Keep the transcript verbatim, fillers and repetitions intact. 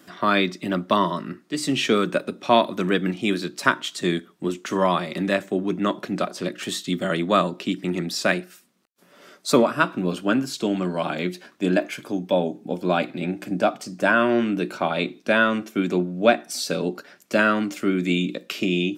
hide in a barn. This ensured that the part of the ribbon he was attached to was dry and therefore would not conduct electricity very well, keeping him safe. So what happened was, when the storm arrived, the electrical bolt of lightning conducted down the kite, down through the wet silk, down through the key,